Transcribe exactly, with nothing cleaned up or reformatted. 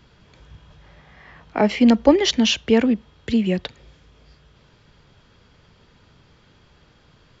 афина помнишь наш первый привет